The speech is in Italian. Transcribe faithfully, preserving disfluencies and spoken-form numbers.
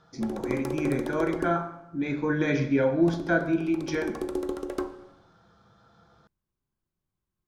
e di retorica nei collegi di Augusta, Dillingen